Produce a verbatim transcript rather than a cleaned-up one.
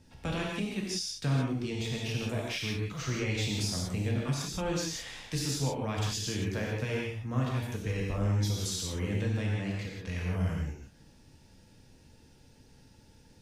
But I think it's done with the intention of actually creating something, and I suppose this is what writers do. They, they might have the bare bones of a story and then they make it their own.